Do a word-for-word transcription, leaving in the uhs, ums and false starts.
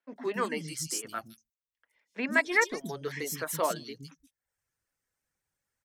in cui non esisteva. Vi immaginate un mondo senza soldi?